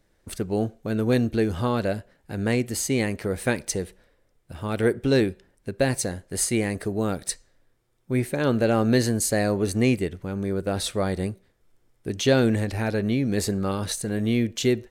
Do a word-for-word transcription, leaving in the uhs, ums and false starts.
Comfortable when the wind blew harder and made the sea anchor effective. The harder it blew, the better the sea anchor worked. We found that our mizzen sail was needed when we were thus riding. The Joan had had a new mizzen mast and a new jib,